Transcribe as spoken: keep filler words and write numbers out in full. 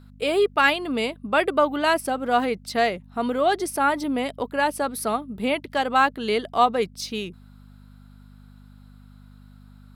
एहि पानिमे बड्ड बगुलासब रहैत छै, हम रोज साँझमे ओकरासभसँ भेंट करबाक लेल अबैत छी।